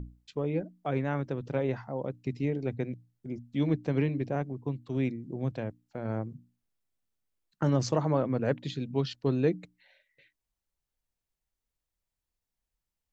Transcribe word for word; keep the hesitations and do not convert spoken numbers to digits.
شوية. أي نعم أنت بتريح أوقات كتير، لكن يوم التمرين بتاعك بيكون طويل ومتعب. فأنا بصراحة ما ما لعبتش البوش بول ليج.